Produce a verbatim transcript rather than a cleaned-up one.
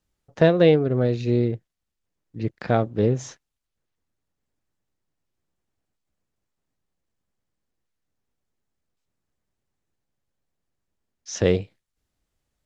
Até lembro, mas de, de cabeça. Sei.